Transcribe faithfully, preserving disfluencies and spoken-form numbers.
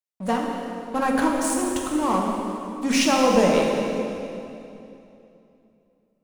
Then, when I come safe to Canaan, you shall obey.